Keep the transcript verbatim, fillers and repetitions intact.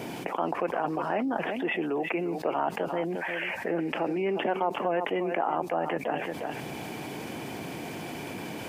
Frankfurt am Main als Psychologin, Beraterin und Familientherapeutin gearbeitet.